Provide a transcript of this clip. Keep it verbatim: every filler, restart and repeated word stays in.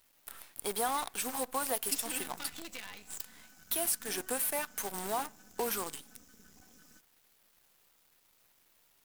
Eh bien, je vous propose la question suivante. Qu'est-ce que je peux faire pour moi aujourd'hui ?